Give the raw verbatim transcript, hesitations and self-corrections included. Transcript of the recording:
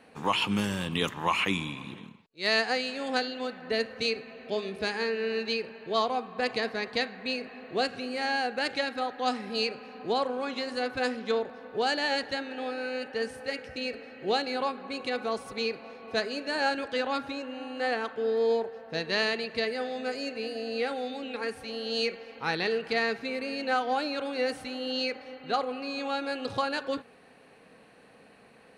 الرحمن الرحيم يا أيها المدثر قم فأنذر وربك فكبر وثيابك فطهر والرجز فاهجر ولا تمنن تستكثر ولربك فاصبر فإذا نقر في الناقور فذلك يومئذ يوم عسير على الكافرين غير يسير ذرني ومن خلقت